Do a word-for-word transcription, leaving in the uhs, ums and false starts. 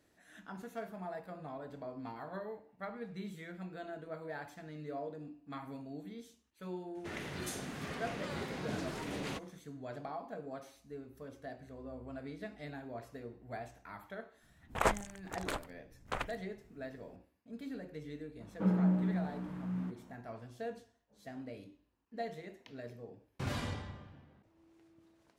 I'm so sorry for my lack of knowledge about Marvel. Probably this year I'm gonna do a reaction in the, all the Marvel movies. So that's what she was about. I watched the first episode of WandaVision and I watched the rest after. And I love it. That's it. Let's go. In case you like this video, you can subscribe, give it a like, help me reach ten thousand subs someday. That's it. Let's go.